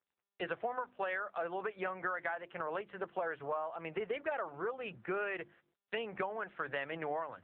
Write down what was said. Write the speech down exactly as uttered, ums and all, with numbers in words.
is a former player, a little bit younger, a guy that can relate to the players well. I mean, they, they've got a really good thing going for them in New Orleans.